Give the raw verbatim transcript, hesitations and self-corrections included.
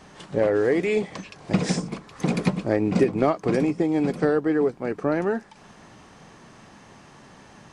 Alrighty, I, I did not put anything in the carburetor with my primer.